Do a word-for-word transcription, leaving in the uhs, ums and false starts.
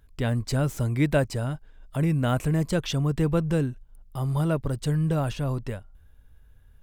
त्यांच्या संगीताच्या आणि नाचण्याच्या क्षमतेबद्दल आम्हाला प्रचंड आशा होत्या.